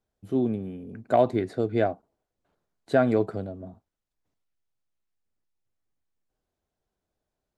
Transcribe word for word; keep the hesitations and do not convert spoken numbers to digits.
助你高铁车票，这样有可能吗？